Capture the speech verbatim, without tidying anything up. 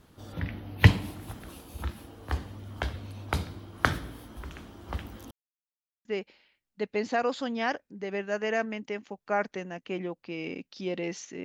De, de pensar o soñar, de verdaderamente enfocarte en aquello que quieres eh,